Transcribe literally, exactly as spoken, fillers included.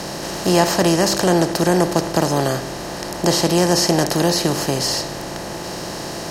Hi ha ferides que la natura no pot perdonar. Deixaria de ser natura si ho fes.